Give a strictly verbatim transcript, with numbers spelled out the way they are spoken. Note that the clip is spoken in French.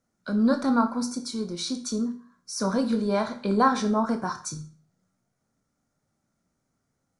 notamment constituées de chitine, sont régulières et largement réparties.